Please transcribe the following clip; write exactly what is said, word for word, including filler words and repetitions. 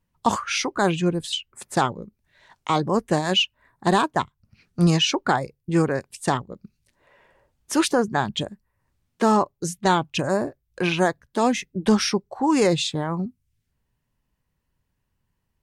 Och, szukasz dziury w, w całym. Albo też rada, nie szukaj dziury w całym. Cóż to znaczy? To znaczy, że ktoś doszukuje się